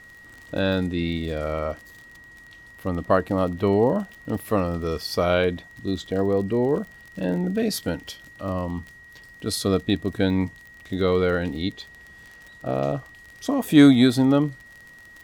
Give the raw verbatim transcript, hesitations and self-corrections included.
and the uh, from the parking lot door, in front of the side blue stairwell door, and the basement, um, just so that people can can go there and eat. Uh, saw a few using them.